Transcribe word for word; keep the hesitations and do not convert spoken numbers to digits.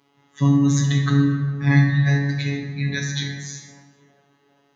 pharmaceutical and healthcare industries.